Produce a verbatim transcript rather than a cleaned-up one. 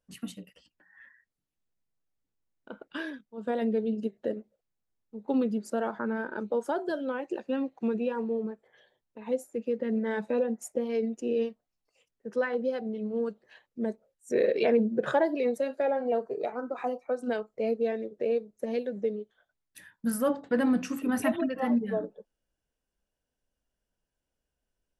مش مشاكل. هو فعلا جميل جدا وكوميدي. بصراحة أنا بفضل نوعية الأفلام الكوميدية عموما. بحس كده إنها فعلا تستاهل انتي ايه تطلعي بيها من المود. ما ت... يعني بتخرج الإنسان فعلا لو عنده حالة حزن أو اكتئاب، يعني بت- بتسهل له الدنيا. بالظبط، بدل ما تشوفي مثلا بتحبي حاجة النوع ده تانية. برضه؟